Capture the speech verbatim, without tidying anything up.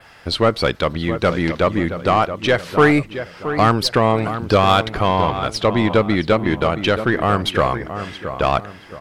His website, w w w dot jeffrey armstrong dot com. That's w w w dot jeffrey armstrong dot com.